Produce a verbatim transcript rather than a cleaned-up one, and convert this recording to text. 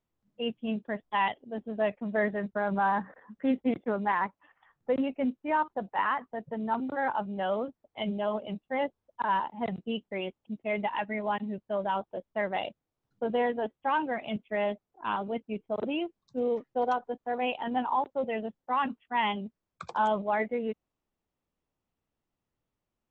eighteen percent. This is a conversion from a P C to a Mac. But you can see off the bat that the number of no's and no interest uh, has decreased compared to everyone who filled out the survey. So there's a stronger interest uh, with utilities who filled out the survey. And then also there's a strong trend of larger utilities